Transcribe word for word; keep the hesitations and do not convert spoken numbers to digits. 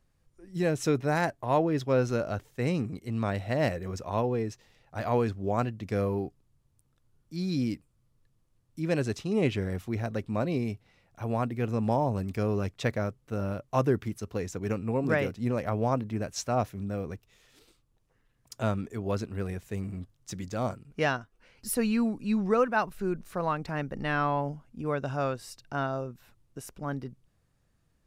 Yeah, so that always was a, a thing in my head. It was always, I always wanted to go eat. Even as a teenager, if we had like money, I wanted to go to the mall and go like check out the other pizza place that we don't normally right. go to. You know, like I wanted to do that stuff, even though like um, it wasn't really a thing to be done. Yeah. So you you wrote about food for a long time, but now you are the host of the splendid